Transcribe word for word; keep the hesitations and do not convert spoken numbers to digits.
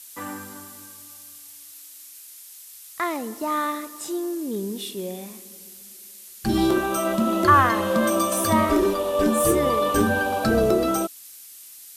按压睛明穴，一、二、三、四。